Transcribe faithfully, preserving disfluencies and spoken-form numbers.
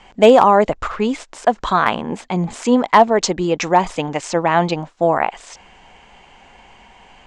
They are the priests of pines and seem ever to be addressing the surrounding forest.